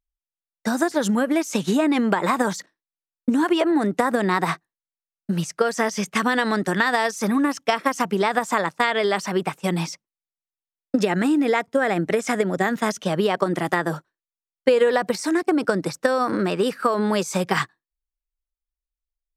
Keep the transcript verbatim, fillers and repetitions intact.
Todos los muebles seguían embalados. No habían montado nada. Mis cosas estaban amontonadas en unas cajas apiladas al azar en las habitaciones. Llamé en el acto a la empresa de mudanzas que había contratado, pero la persona que me contestó me dijo muy seca: